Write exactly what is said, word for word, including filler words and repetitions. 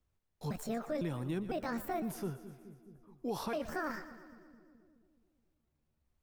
我结婚两年被打三次，我还害怕。